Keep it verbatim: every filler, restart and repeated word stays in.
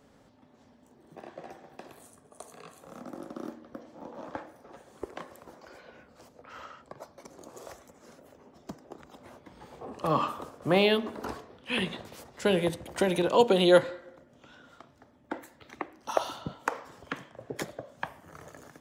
Oh man, trying to get trying to get it open here.